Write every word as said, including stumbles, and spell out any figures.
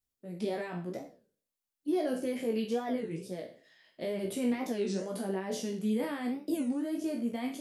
گرم بوده. یه نکته خیلی جالبی که توی نتایج مطالعهشون دیدن این بوده که دیدن که